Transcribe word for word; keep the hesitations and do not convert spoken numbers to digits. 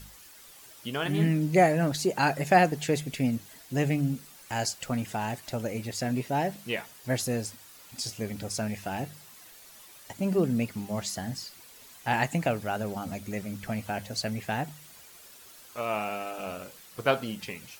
You know what I mean? Mm, yeah, no, see, I, if I had the choice between living as twenty-five till the age of seventy-five yeah. versus just living till seventy-five, I think it would make more sense. I, I think I would rather want, like, living twenty-five till seventy-five. Uh, without the change.